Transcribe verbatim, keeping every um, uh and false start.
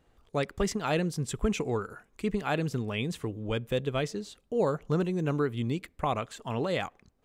like placing items in sequential order, keeping items in lanes for web-fed devices, or limiting the number of unique products on a layout.